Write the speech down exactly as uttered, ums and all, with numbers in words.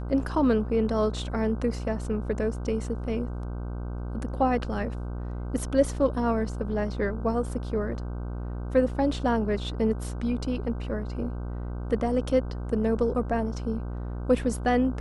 In common we indulged our enthusiasm for those days of faith, of the quiet life, its blissful hours of leisure well secured, for the French language in its beauty and purity, the delicate, the noble urbanity, which was then